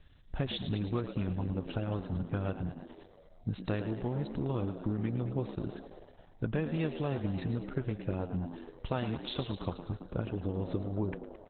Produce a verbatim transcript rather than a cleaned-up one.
patiently working among the flowers in the garden, the stable boys below grooming the horses, a bevy of ladies in the privy garden playing at shuttlecock with battledores of wood.